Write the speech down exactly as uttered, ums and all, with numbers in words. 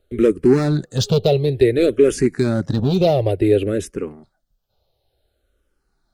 La actual es totalmente neoclásica, atribuida a Matías Maestro.